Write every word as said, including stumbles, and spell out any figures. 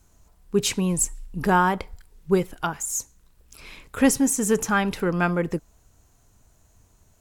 which means God with us. Christmas is a time to remember the